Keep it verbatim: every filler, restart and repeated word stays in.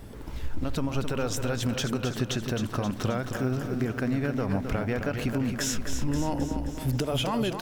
No to może teraz zdradźmy, czego dotyczy ten kontrakt. Wielka niewiadomo, prawie jak Archiwum X. No, wdrażamy